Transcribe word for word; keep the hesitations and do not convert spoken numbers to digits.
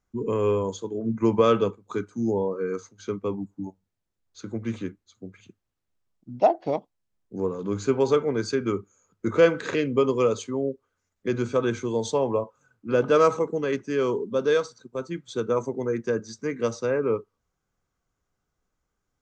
Euh, un syndrome global d'à peu près tout, hein, et elle fonctionne pas beaucoup. C'est compliqué, c'est compliqué. D'accord. Voilà, donc c'est pour ça qu'on essaie de, de quand même créer une bonne relation et de faire des choses ensemble, hein. La dernière fois qu'on a été, euh, bah d'ailleurs c'est très pratique, parce que la dernière fois qu'on a été à Disney, grâce à elle,